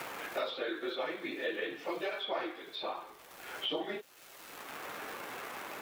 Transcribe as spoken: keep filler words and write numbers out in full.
Dasselbe sei wie Ellen von der zweiten Zahl. Somit